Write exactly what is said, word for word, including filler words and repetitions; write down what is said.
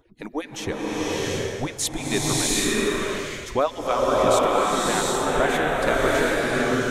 and wind chill. Wind speed information. twelve hour history. Pressure, temperature.